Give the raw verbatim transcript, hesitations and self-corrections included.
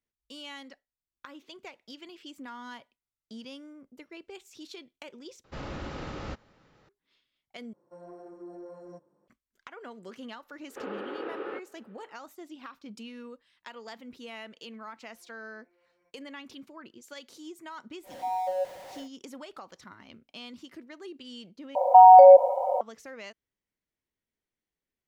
And I think that even if he's not eating the rapist, he should at least, and I don't know, looking out for his community members. Like, what else does he have to do at eleven p.m. in Rochester in the nineteen forties? Like, he's not busy. He is awake all the time, and he could really be doing public service.